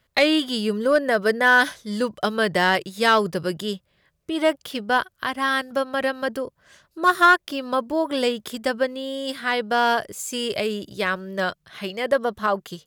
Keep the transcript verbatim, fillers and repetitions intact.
ꯑꯩꯒꯤ ꯌꯨꯝꯂꯣꯟꯅꯕꯅ ꯂꯨꯞ ꯑꯃꯗ ꯌꯥꯎꯗꯕꯒꯤ ꯄꯤꯔꯛꯈꯤꯕ ꯑꯔꯥꯟꯕ ꯃꯔꯝ ꯑꯗꯨ ꯃꯍꯥꯛꯀꯤ ꯃꯕꯣꯛ ꯂꯩꯈꯤꯗꯕꯅꯤ ꯍꯥꯏꯕꯁꯤ ꯑꯩ ꯌꯥꯝꯅ ꯍꯩꯅꯗꯕ ꯐꯥꯎꯈꯤ꯫